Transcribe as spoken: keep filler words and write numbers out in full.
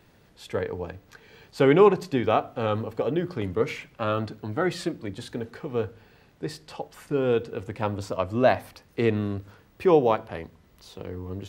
straight away. So in order to do that, um, I've got a new clean brush, and I'm very simply just going to cover this top third of the canvas that I've left in pure white paint. So I'm just